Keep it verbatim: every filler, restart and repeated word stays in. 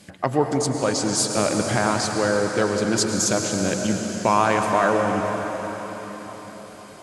I've worked in some places uh, in the past where there was a misconception that you buy a firewall